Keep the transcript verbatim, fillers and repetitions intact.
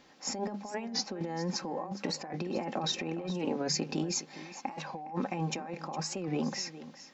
Singaporean students who opt to study at Australian universities at home enjoy cost savings.